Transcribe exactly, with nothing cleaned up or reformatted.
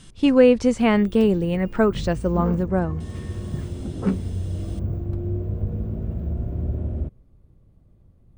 He waved his hand gaily and approached us along the road.